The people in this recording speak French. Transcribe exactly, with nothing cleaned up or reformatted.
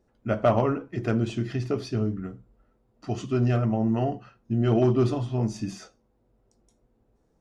La parole est à Monsieur Christophe Sirugue, pour soutenir l'amendement numéro deux cent soixante-six.